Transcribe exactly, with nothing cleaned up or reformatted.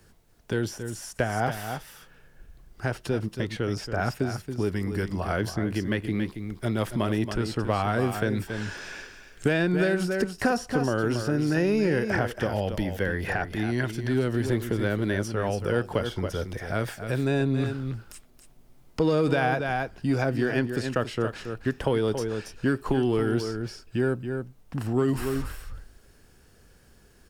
There's, there's staff. staff. Have to have make to sure make the staff, sure the staff is, is living, living good lives, lives and, and making, making enough, enough money, money to survive. survive. And, and then, then there's, there's the customers, customers and they, and they have to have all to be all very happy. happy. You have to do everything for them and answer all their questions that they have. And then, and then below that, that, you have you your, have infrastructure, your infrastructure, your toilets, toilets your coolers, your, coolers, your, your roof. roof.